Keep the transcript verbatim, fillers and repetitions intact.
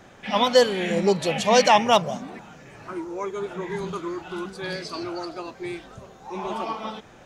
আমাদের লোকজন সবাই তো আমরা আমরা ওয়ার্ল্ড কাপে ট্রফি কোনটা ধরতে হচ্ছে সামনে ওয়ার্ল্ড কাপ আপনি কোন দল সাপোর্ট করেন?